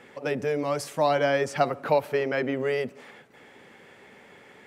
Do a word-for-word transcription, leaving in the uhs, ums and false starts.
What they do most Fridays, have a coffee, maybe read